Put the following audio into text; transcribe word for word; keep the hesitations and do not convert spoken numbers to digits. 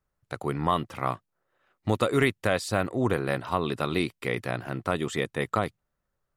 kuin mantraa, mutta yrittäessään uudelleen hallita liikkeitään hän tajusi, ettei kaikki